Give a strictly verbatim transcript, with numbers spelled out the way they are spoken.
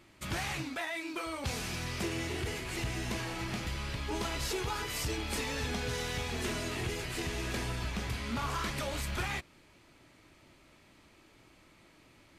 Bang, bang, boom. Do-do-do-do. What she wants to do. Do-do-do-do. My heart goes bang.